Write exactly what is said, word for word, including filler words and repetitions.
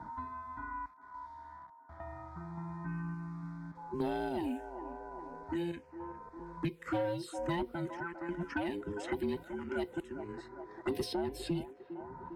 No. Yeah. Because that authoritarian triangle is having a contact with us. And besides, see,